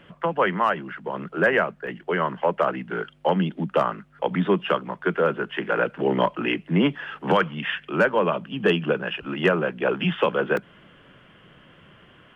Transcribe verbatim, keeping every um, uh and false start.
Tavaly májusban lejárt egy olyan határidő, ami után a bizottságnak kötelezettsége lett volna lépni, vagyis legalább ideiglenes jelleggel visszavezet